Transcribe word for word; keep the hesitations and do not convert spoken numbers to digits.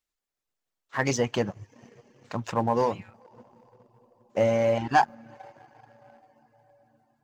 حاجة زي كده. كان في رمضان. آه لا.